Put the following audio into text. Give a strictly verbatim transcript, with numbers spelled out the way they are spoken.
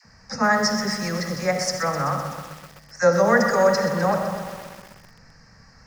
The plant of the field had yet sprung up, for the Lord God had not